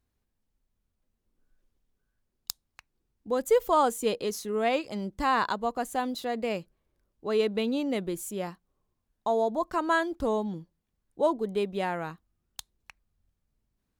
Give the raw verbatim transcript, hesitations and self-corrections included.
Boti Falls yɛ asuroe ntaa a abakɔsɛm kyerɛ dɛ wɔyɛ benyin na besia. Ɔwɔ bo kamantɔɔ mu. Wogu da biara.